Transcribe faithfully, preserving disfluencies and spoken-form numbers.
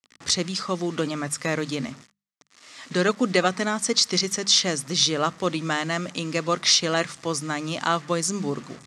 převýchovu do německé rodiny. Do roku devatenáct set čtyřicet šest žila pod jménem Ingeborg Schiller v Poznani a v Boisenburgu.